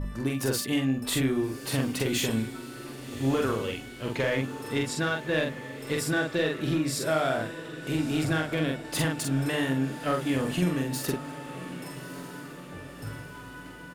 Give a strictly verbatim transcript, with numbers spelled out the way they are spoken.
leads us into temptation, literally. Okay, it's not that it's not that he's uh, he, he's not gonna tempt men or you know humans to